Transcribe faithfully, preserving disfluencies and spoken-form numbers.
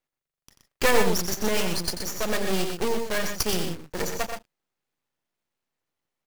Gomes was named to the Summer League All-First team for the second